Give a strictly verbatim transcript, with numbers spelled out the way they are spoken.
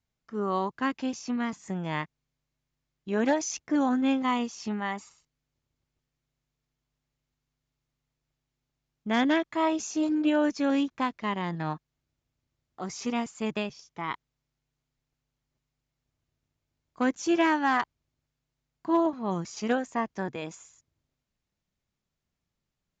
をおかけしますが、よろしくお願いします。ななかい診療所以下からのお知らせでした。こちらは広報城里です。